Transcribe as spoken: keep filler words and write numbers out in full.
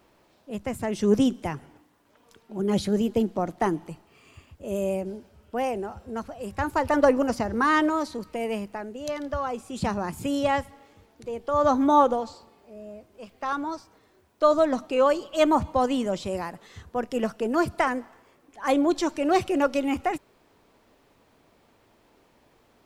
esta es ayudita, una ayudita importante. Eh, bueno, nos están faltando algunos hermanos, ustedes están viendo, hay sillas vacías. De todos modos, eh, estamos todos los que hoy hemos podido llegar, porque los que no están, hay muchos que no es que no quieren estar,